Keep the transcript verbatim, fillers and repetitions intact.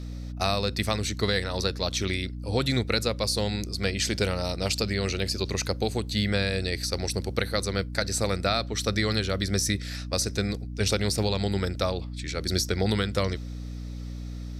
ale tí fanúšikovia ich naozaj tlačili. Hodinu pred zápasom sme išli teda na, na štadión, že nech si to troška pofotíme, nech sa možno poprechádzame, kade sa len dá po štadióne, že aby sme si, vlastne ten, ten štadión sa volá Monumental, čiže aby sme si ten monumentálny